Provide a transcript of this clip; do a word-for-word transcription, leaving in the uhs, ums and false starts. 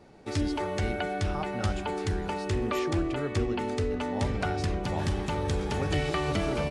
Cases are made with top-notch materials to ensure durability and long-lasting quality. Whether you prefer